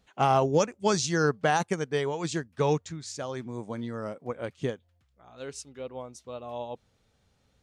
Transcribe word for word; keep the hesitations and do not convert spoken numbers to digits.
Uh, what was your back in the day? What was your go-to celly move when you were a, a kid? Uh, there's some good ones, but I'll